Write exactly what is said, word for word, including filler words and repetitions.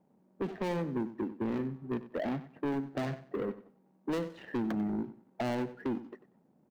Before we begin with the actual back bit, let's review our creek.